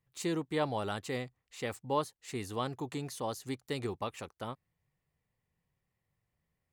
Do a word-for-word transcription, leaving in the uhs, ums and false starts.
णवशें रुपया मोलाचें शेफबॉस शेझवान कुकिंग सॉस विकतें घेवपाक शकतां?